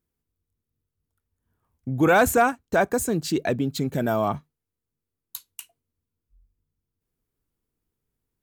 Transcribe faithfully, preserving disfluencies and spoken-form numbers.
Gurasa ta kasance abincin Kanawa.